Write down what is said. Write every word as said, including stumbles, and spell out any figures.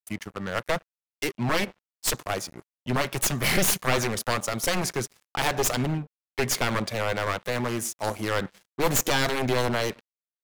future of America, it might surprise you. You might get some very surprising response. I'm saying this because I had this, I'm in Big Sky, Montana right now, my family's all here, and we had this gathering the other night,